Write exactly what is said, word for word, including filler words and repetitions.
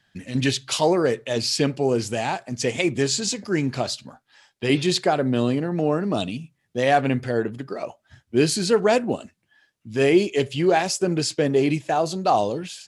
and just color it as simple as that and say, hey, this is a green customer. They just got a million or more in money. They have an imperative to grow. This is a red one. They, if you ask them to spend eighty thousand dollars,